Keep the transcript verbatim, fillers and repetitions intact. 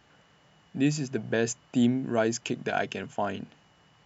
This IS The Best Steamed Rice Cake that I Can Find